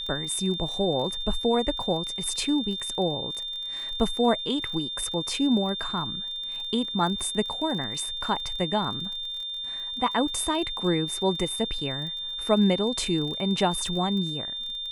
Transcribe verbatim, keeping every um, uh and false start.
vipers you behold before the colt is two weeks old. Before eight weeks will two more come. Eight months the corners cut the gum. The outside grooves will disappear from middle to in just one year.